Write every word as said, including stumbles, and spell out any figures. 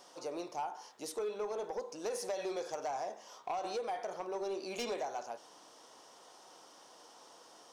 ज़मीन था जिसको इन लोगों ने बहुत लेस वैल्यू में खरीदा है और ये मैटर हम लोगों ने ईडी में डाला था।